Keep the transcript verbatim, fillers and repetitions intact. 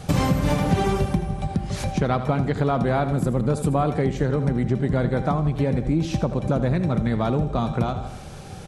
शराब कांड के खिलाफ बिहार में जबरदस्त उबाल, कई शहरों में बीजेपी कार्यकर्ताओं ने किया नीतीश का पुतला दहन, मरने वालों का आंकड़ा